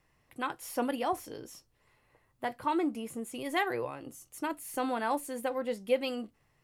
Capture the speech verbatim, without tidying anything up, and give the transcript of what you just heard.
not somebody else's. That common decency is everyone's. It's not someone else's that we're just giving